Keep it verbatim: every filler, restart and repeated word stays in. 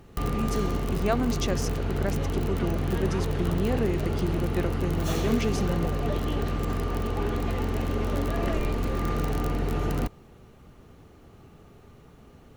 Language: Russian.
Видел, я вам сейчас как раз таки буду приводить примеры, такие, во-первых, и на моем жизненном опыте.